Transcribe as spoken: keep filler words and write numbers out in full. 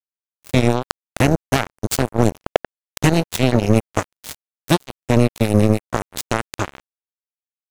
feel, and balance of winter. Penny Canning Books. Visit penny canning books dot com.